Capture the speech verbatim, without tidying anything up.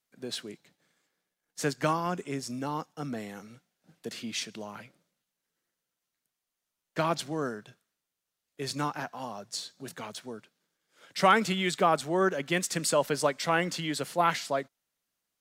this week. It says, God is not a man that he should lie. God's word is not at odds with God's word. Trying to use God's word against himself is like trying to use a flashlight